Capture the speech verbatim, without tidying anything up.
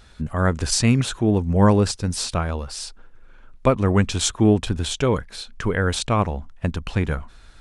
are of the same school of moralists and stylists. Butler went to school to the Stoics, to Aristotle, and to Plato.